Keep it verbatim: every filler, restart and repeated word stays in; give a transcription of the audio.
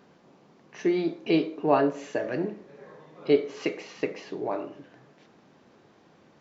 three eight one seven eight six six one